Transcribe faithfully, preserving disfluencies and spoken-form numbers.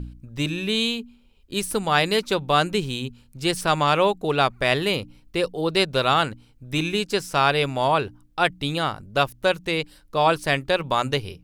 दिल्ली इस मायने च बंद ही जे समारोह् कोला पैह्‌लें ते ओह्‌दे दुरान दिल्ली च सारे मॉल, हट्टियां, दफ्तर ते कॉल सेंटर बंद हे।